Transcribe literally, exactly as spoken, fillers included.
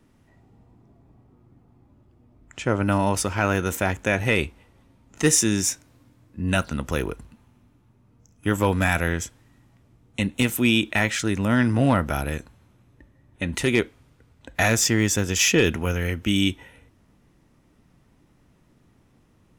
Trevor Noah also highlighted the fact that, hey, this is nothing to play with. Your vote matters. And if we actually learn more about it and took it as serious as it should, whether it be